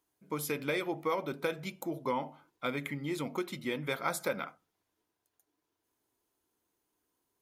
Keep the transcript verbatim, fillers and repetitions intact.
possède l'aéroport de Taldyk-Kourgan avec une liaison quotidienne vers Astana.